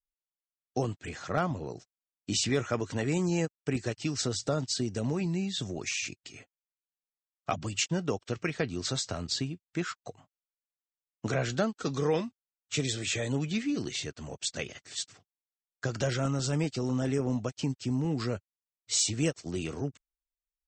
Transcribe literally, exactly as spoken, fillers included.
Он прихрамывал и сверх обыкновения прикатил со станции домой на извозчике. Обычно доктор приходил со станции пешком. Гражданка Гром чрезвычайно удивилась этому обстоятельству. Когда же она заметила на левом ботинке мужа светлый руб